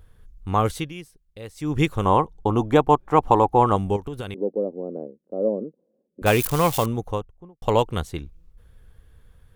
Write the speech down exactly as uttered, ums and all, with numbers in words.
Mercedes এছ.ইউ.ভি.খনৰ অনুজ্ঞাপত্ৰ ফলকৰ নম্বৰটো জানিব পৰা হোৱা নাই কাৰণ গাড়ীখনৰ সন্মুখত কোনো ফলক নাছিল।